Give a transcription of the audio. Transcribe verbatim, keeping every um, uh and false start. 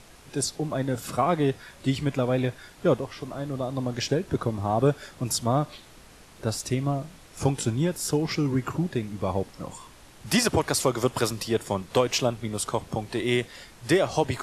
es um eine Frage, die ich mittlerweile ja doch schon ein oder andere Mal gestellt bekommen habe, und zwar das Thema: Funktioniert Social Recruiting überhaupt noch? Diese Podcast-Folge wird präsentiert von deutschland Bindestrich koch Punkt de, der Hobby